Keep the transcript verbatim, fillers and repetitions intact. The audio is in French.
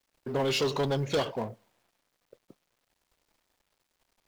dans les choses qu'on aime faire, quoi.